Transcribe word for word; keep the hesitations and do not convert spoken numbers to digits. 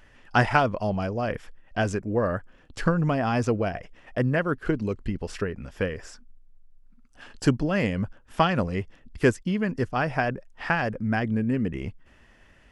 I have all my life, as it were, turned my eyes away, and never could look people straight in the face. To blame, finally, because even if I had had magnanimity,